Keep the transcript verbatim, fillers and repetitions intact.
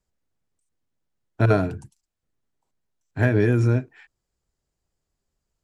Ah, é mesmo, né?